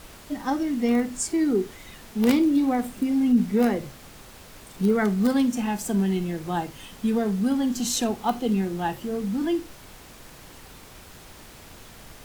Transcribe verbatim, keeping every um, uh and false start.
other there too. When you are feeling good, you are willing to have someone in your life. You are willing to show up in your life. You are willing